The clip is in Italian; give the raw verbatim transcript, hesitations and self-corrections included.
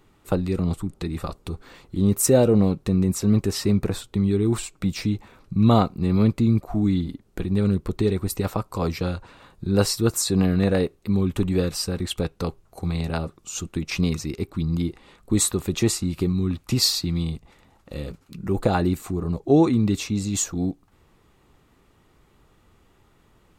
fallirono tutte di fatto. Iniziarono tendenzialmente sempre sotto i migliori auspici, ma nel momento in cui prendevano il potere questi Afakoja, la situazione non era molto diversa rispetto a come era sotto i cinesi, e quindi questo fece sì che moltissimi eh, locali furono o indecisi su